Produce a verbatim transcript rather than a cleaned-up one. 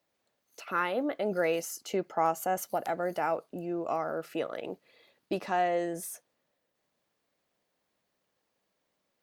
time and grace to process whatever doubt you are feeling, because